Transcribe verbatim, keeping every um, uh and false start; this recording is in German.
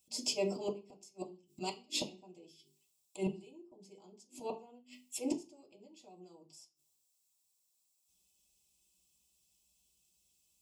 Zu Tierkommunikation, mein Geschenk an dich. Den Link, um sie anzufordern, findest du in den Shownotes.